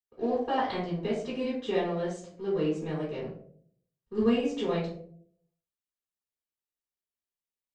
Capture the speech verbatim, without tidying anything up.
author and investigative journalist Louise Milligan. Louise joined